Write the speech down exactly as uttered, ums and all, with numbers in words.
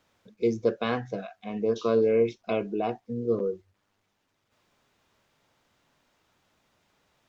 is the panther, and their colors are black and gold.